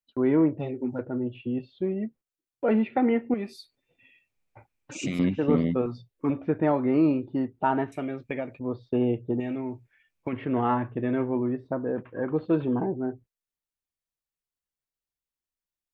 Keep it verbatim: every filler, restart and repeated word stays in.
Eu entendo completamente isso e a gente caminha com isso. Isso Sim, que é sim. gostoso. Quando você tem alguém que tá nessa mesma pegada que você, querendo continuar, querendo evoluir, sabe? É, é gostoso demais, né?